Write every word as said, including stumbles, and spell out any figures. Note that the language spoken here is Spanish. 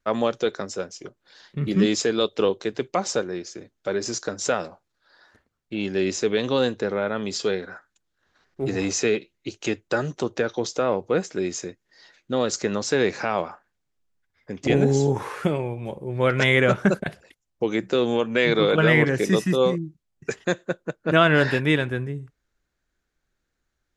ha muerto de cansancio. Y le Ujú. dice el otro, ¿qué te pasa? Le dice, pareces cansado. Y le dice, vengo de enterrar a mi suegra. Y le Uf. dice, ¿y qué tanto te ha costado? Pues le dice, no, es que no se dejaba. ¿Entiendes? Uf, humo- humor negro. Poquito de humor Un negro, poco ¿verdad? negro, Porque el sí, sí, otro, sí. No, no lo entendí, lo entendí.